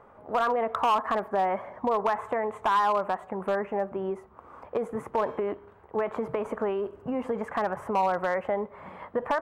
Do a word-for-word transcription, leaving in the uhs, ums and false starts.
what I'm going to call kind of the more Western style or Western version of these is the splint boot, which is basically usually just kind of a smaller version. The purpose